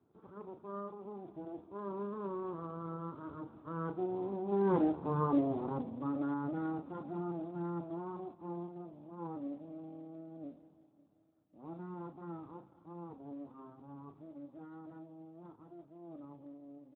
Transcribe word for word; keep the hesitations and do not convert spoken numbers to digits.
أصحاب النار قالوا ربنا لا تجعلنا مع القوم الظالمين ونادى أصحاب الأعراف رجالا يعرفونهم